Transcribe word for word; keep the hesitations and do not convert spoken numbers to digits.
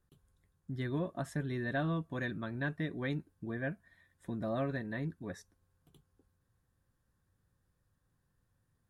Llegó a ser liderado por el magnate Wayne Weaver, fundador de Nine West.